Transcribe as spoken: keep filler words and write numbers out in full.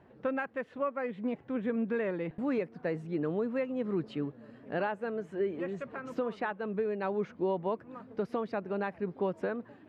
To na te słowa już niektórzy mdleli. Wujek tutaj zginął, mój wujek nie wrócił. Razem z, z sąsiadem były na łóżku obok, to sąsiad go nakrył kłocem,